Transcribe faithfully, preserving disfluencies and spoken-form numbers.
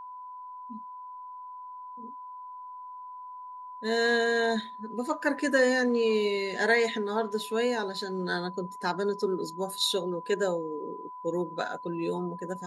أه بفكر كده يعني أريح النهاردة شوية علشان أنا كنت تعبانة طول الأسبوع في الشغل وكده وخروج بقى كل يوم وكده.